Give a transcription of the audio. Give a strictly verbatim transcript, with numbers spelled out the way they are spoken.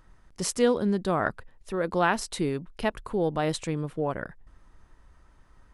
Distill in the dark through a glass tube kept cool by a stream of water.